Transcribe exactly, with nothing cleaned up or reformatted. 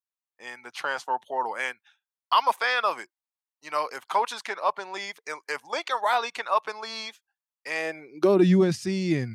in the transfer portal, and I'm a fan of it. You know, if coaches can up and leave, if Lincoln Riley can up and leave and go to U S C and